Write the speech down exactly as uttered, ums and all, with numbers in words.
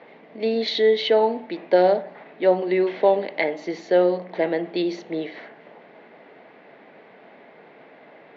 Lee Shih-shiong Peter, Yong Lew Foong, and Cecil Clementi Smith.